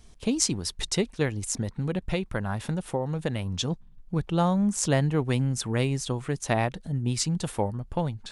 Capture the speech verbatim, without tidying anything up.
Casey was particularly smitten with a paper knife in the form of an angel, with long, slender wings raised over its head and meeting to form a point.